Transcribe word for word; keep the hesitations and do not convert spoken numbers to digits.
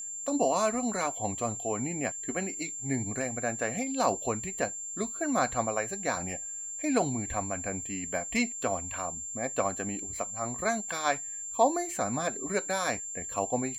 ต้องบอกว่าเรื่องราวของจอห์นโคนี่เนี่ยถือเป็นอีกหนึ่งแรงบันดาลใจให้เหล่าคนที่จะลุกขึ้นมาทำอะไรสักอย่างเนี่ยให้ลงมือทำมันทันทีแบบที่จอห์นทำแม้จอห์นจะมีอุปสรรคทางร่างกายเขาไม่สามารถเลือกได้แต่เขาก็ไม่